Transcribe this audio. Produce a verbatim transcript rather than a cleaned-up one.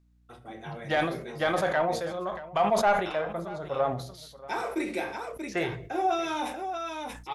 Ya nos, ya nos sacamos eso, ¿no? Vamos a África, a ver cuánto nos acordamos. África, África. Sí. Ah, ah,